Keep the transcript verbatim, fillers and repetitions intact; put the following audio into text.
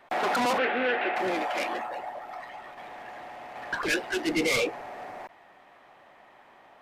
So come over here to communicate with me. Just for the today.